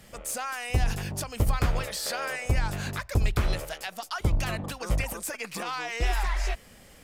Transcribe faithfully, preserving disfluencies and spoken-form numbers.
Time, yeah. Tell me find a way to shine, yeah. I can make you live forever. All you gotta do is dance until you die, yeah.